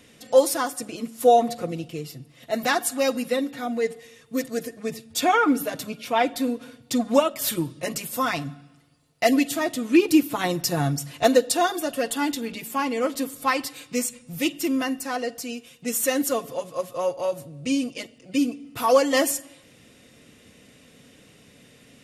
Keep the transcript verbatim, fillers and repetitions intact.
It also has to be informed communication. And that's where we then come with, with, with, with terms that we try to, to work through and define. And we try to redefine terms. And the terms that we're trying to redefine in order to fight this victim mentality, this sense of, of, of, of being, in, being powerless,